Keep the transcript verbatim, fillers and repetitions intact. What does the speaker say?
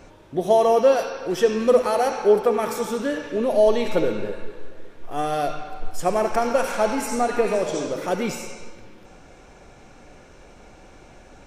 Buxoroda o'sha Mir Arab o'rta maxsus edi, uni oliy qilindi. Samarqandda hadis markazi ochildi. Hadis